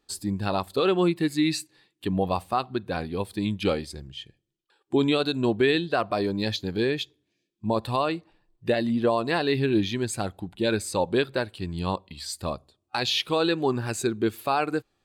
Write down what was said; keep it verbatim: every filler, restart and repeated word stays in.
نخستین طرفدار محیط زیست که موفق به دریافت این جایزه میشه. بنیاد نوبل در بیانیه‌اش نوشت ماتای دلیرانه علیه رژیم سرکوبگر سابق در کنیا ایستاد. اشکال منحصر به فرد